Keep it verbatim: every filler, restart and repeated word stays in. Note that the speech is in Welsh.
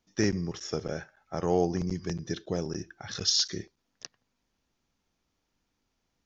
dim wrtho fe ar ôl i ni fynd i'r gwely a chysgu.